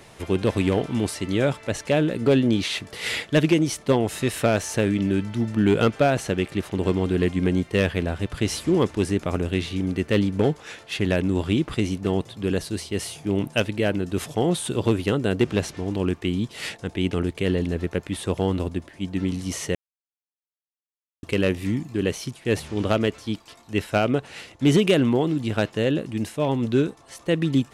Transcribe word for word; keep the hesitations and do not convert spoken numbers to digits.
d'Orient, Monseigneur Pascal Golnisch. L'Afghanistan fait face à une double impasse avec l'effondrement de l'aide humanitaire et la répression imposée par le régime des talibans. Sheila Nouri, présidente de l'association afghane de France, revient d'un déplacement dans le pays, un pays dans lequel elle n'avait pas pu se rendre depuis deux mille dix-sept. Qu'elle a vu de la situation dramatique des femmes, mais également, nous dira-t-elle, d'une forme de stabilité.